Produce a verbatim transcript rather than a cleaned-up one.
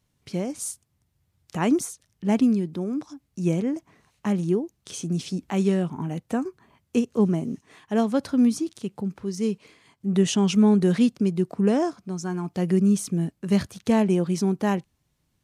pièce, times, la ligne d'ombre, iel, alio, qui signifie ailleurs en latin, et omen. Alors votre musique est composée de changements de rythme et de couleurs dans un antagonisme vertical et horizontal